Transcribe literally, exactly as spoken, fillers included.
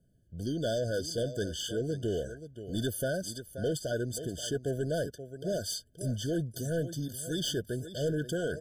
Blue Nile has something she'll adore. Need it fast? Most items can ship overnight. Plus, enjoy guaranteed free shipping and return.